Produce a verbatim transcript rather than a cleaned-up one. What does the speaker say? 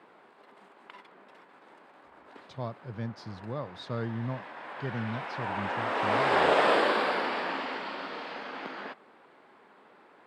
type events as well. So you're not getting that sort of interaction.